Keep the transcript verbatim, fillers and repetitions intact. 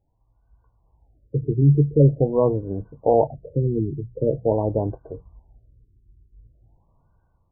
It is either place of residence or a permanent virtual identity.